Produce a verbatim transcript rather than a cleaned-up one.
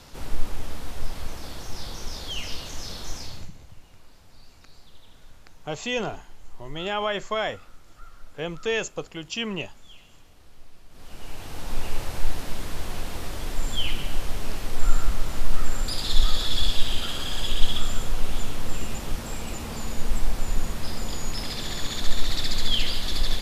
Афина, у меня Wi-Fi. эм тэ эс подключи мне.